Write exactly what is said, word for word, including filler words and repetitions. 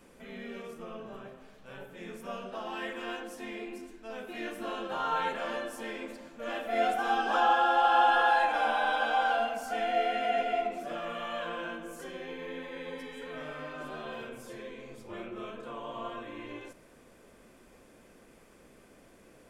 Feels the light, that feels the light and sings, that feels the light and sings, that feels the light and sings and sings and sings when the dawn is.